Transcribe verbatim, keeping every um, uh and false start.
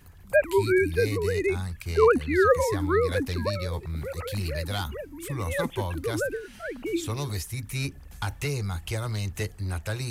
chi vede anche, visto che siamo in diretta in video e chi li vedrà sul nostro podcast, sono vestiti a tema chiaramente natalizio.